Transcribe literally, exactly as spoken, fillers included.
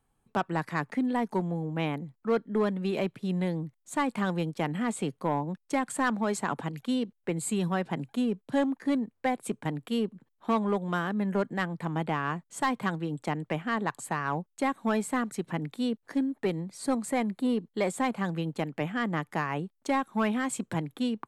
ปรับราคาขึ้นหลายกว่าหมู่แมนรถด่วน วี ไอ พี หนึ่งสายทางเวียงจันทน์ห้าเสกองจากสามร้อยยี่สิบพันกีบเป็นสี่ร้อยพันกีบเพิ่มขึ้นแปดสิบพันกีบห้องลงมาเป็นรถนั่งธรรมดาสายทางเวียงจันทน์ไปห้าหลักสาวจากหนึ่งร้อยสามสิบพันกีบขึ้นเป็นสองแสนกีบและสายทางเวียงจันทน์ไปห้านากายจากหนึ่งร้อยห้าสิบพันกีบ